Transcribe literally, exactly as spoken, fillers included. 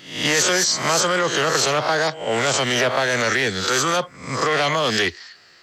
Y eso es más o menos lo que una persona paga o una familia paga en arriendo. Entonces, una, un programa donde